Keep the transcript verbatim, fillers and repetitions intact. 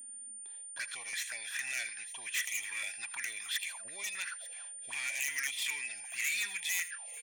который стал финальной точкой в наполеоновских войнах, в революционном периоде